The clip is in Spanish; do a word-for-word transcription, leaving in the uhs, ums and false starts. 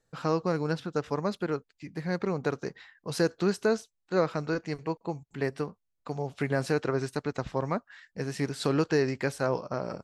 trabajado con algunas plataformas, pero qui- déjame preguntarte, o sea, ¿tú estás trabajando de tiempo completo como freelancer a través de esta plataforma? Es decir, ¿solo te dedicas a,